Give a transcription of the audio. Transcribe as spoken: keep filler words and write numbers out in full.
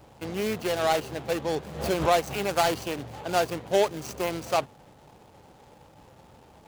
A new generation of people to embrace innovation and those important STEM sub